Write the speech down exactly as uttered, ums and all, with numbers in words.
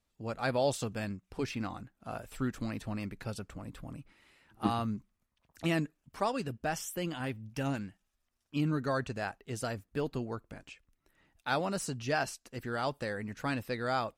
what I've also been pushing on uh, through twenty twenty and because of twenty twenty. Um, and probably the best thing I've done in regard to that is I've built a workbench. I want to suggest, if you're out there and you're trying to figure out